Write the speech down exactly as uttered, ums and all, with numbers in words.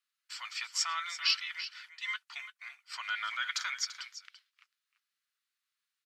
von vier Zahlen geschrieben, die mit Punkten voneinander getrennt sind.